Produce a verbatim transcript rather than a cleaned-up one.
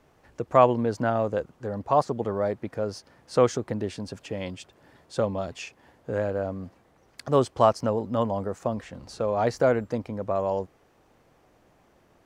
The problem is now that they're impossible to write because social conditions have changed so much that um, those plots no, no longer function. So I started thinking about all